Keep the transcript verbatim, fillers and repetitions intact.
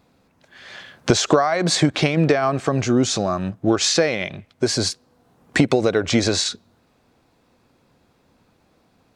The scribes who came down from Jerusalem were saying, this is people that are Jesus'